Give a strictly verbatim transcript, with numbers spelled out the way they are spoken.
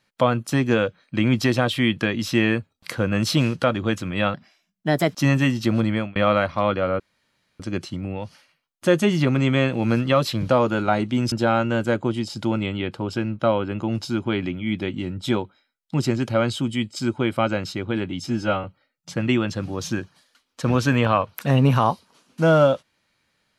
包含这个领域接下去的一些可能性到底会怎么样。那在今天这期节目里面，我们要来好好聊聊这个题目哦。在这期节目里面，我们邀请到的来宾家呢，在过去十多年也投身到人工智慧领域的研究，目前是台湾数据智慧发展协会的理事长陈立文陈博士。陈博士你好。哎，你好。那